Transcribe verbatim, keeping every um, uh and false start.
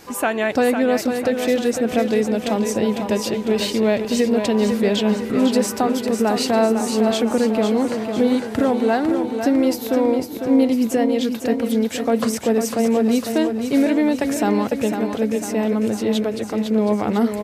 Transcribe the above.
pisania. To, jak wiele osób tutaj przyjeżdża, jest naprawdę znaczące i widać jakby siłę i zjednoczenie w wierze. Ludzie stąd z Podlasia, z naszego regionu mieli problem. W tym miejscu mieli widzenie, że tutaj powinni przychodzić, składać swoje modlitwy i my robimy tak samo. To piękna tradycja i mam nadzieję, że będzie kontynuowana.